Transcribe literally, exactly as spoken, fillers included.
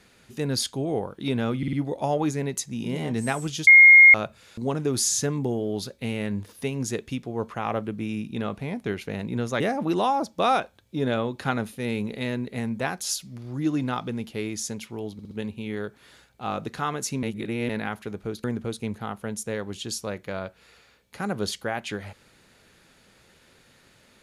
within a score. You know, you, you were always in it to the end. Yes. And that was just uh, one of those symbols and things that people were proud of to be, you know, a Panthers fan. You know, it's like, yeah, we lost, but, you know, kind of thing. And, and that's really not been the case since Rhule's been here. Uh, the comments he made in after the post, during the post-game conference there was just like a, kind of a scratch your head.